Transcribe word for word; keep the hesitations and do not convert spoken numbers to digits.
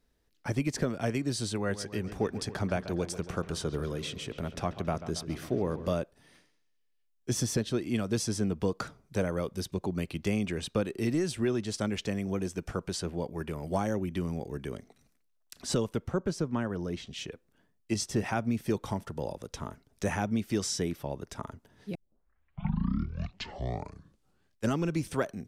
I think it's come, I think this is where it's important to come back to what's the purpose of the relationship. And I've talked about this before, but this essentially, you know, this is in the book that I wrote, This Book Will Make You Dangerous, but it is really just understanding what is the purpose of what we're doing. Why are we doing what we're doing? So if the purpose of my relationship is to have me feel comfortable all the time, to have me feel safe all the time, yeah. time. then I'm going to be threatened